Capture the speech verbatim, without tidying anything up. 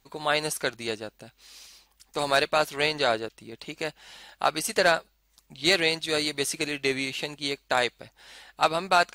को माइनस कर दिया जाता है तो हमारे पास रेंज आ जाती है। ठीक है, अब इसी तरह ये रेंज जो है ये बेसिकली डेविएशन की एक टाइप है। अब हम बात